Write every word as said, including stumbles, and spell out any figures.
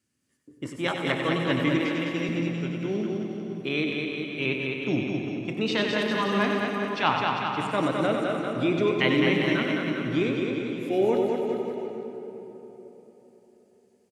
इसकी आप electronic configuration to eight eight to, कितनी शेल का इस्तेमाल हुआ है? चार। इसका मतलब ये जो एलिमेंट है ना, ये फोर्थ